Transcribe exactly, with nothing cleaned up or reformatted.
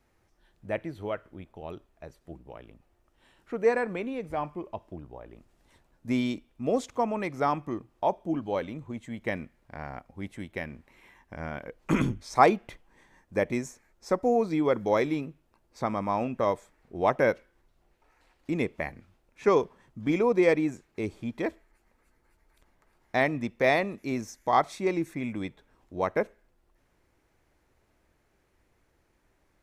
That is what we call as pool boiling. So, there are many examples of pool boiling. The most common example of pool boiling which we can uh, which we can uh, cite, that is, suppose you are boiling some amount of water in a pan. So, below there is a heater and the pan is partially filled with water,